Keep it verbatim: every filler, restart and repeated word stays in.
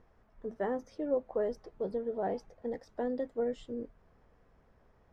Advanced Hero Quest was a revised and expanded version.